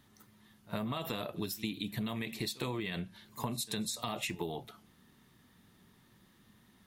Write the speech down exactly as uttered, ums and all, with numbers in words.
Her mother was the economic historian Constance Archibald.